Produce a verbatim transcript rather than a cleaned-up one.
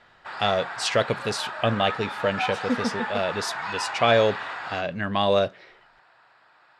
uh, struck up this unlikely friendship with this uh, this this child, uh, Nirmala.